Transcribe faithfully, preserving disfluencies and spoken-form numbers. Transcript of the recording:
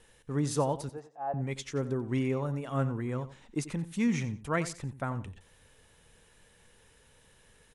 The result of this admixture of the real and the unreal is confusion thrice confounded.